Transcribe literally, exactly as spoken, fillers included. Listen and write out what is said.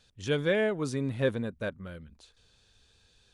Javert was in heaven at that moment.